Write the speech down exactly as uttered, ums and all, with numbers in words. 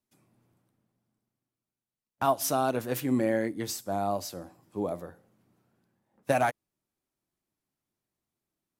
outside of if you're married, your spouse or whoever, that I